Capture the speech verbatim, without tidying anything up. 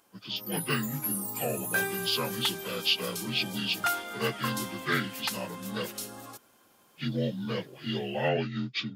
Because one thing you can recall about Dennis Allen, he's a backstabber, he's a weasel, but at the end of the day, he's not a meddler. He won't meddle. He'll allow you to